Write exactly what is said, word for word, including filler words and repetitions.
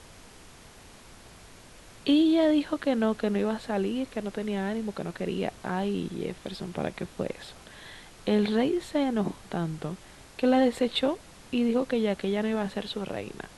Y ella dijo que no, que no iba a salir, que no tenía ánimo, que no quería. Ay, Jefferson, ¿para qué fue eso? El rey se enojó tanto que la desechó y dijo que ya que ella no iba a ser su reina.